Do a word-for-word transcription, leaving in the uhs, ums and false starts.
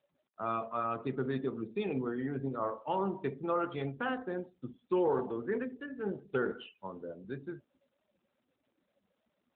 uh, uh, capability of Lucene, and we're using our own technology and patents to store those indexes and search on them. This is